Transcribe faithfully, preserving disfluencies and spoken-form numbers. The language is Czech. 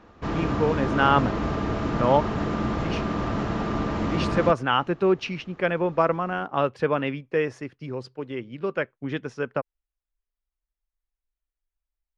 Tím, koho neznáme. No, když, když třeba znáte toho číšníka nebo barmana, ale třeba nevíte, jestli v té hospodě je jídlo, tak můžete se zeptat